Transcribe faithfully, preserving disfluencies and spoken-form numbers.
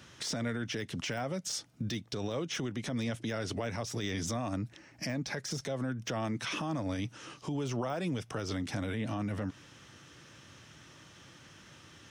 Senator Jacob Javits, Deke DeLoach, who would become the F B I's White House liaison, and Texas Governor John Connally, who was riding with President Kennedy on November.